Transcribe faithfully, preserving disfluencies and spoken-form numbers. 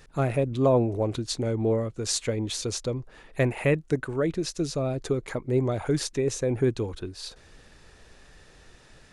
I had long wanted to know more of this strange system, and had the greatest desire to accompany my hostess and her daughters.